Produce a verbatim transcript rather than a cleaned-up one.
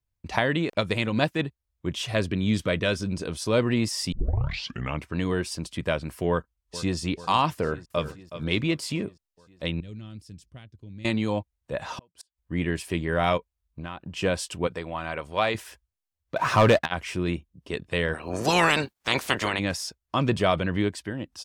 entirety of the handle method, which has been used by dozens of celebrities and entrepreneurs since two thousand four. She is the author of Maybe It's You, a no-nonsense practical manual that helps readers figure out not just what they want out of life, but how to actually get there. Lauren, thanks for joining us on the Job Interview Experience.